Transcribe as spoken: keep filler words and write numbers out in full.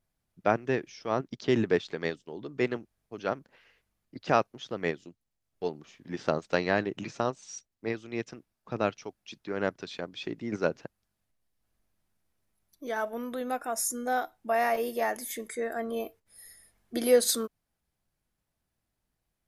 Ben de şu an iki elli beş ile mezun oldum. Benim hocam iki altmış ile mezun olmuş lisanstan. Yani lisans mezuniyetin bu kadar çok ciddi önem taşıyan bir şey değil zaten. Ya bunu duymak aslında bayağı iyi geldi çünkü hani biliyorsun